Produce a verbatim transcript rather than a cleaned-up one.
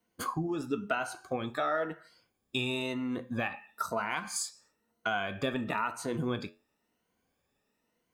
who was the best point guard in that class. Uh, Devin Dotson, who went to